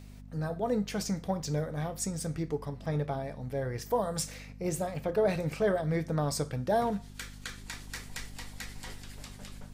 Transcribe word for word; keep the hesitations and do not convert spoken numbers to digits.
Now, one interesting point to note, and I have seen some people complain about it on various forums, is that if I go ahead and clear it and move the mouse up and down,